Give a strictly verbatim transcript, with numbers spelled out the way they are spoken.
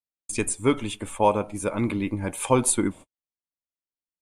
ist jetzt wirklich gefordert, diese Angelegenheit voll zu überprüfen.